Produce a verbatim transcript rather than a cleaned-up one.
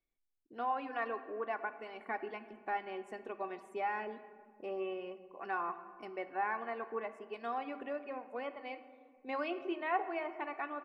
No, y una locura, aparte en el Happyland que está en el centro comercial. eh, no, en verdad una locura. Así que no, yo creo que voy a tener, me voy a inclinar, voy a dejar acá